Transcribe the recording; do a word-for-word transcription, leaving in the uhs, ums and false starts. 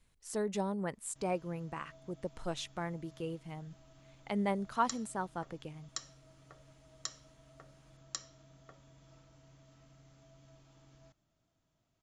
Sir John went staggering back with the push Barnaby gave him, and then caught himself up again.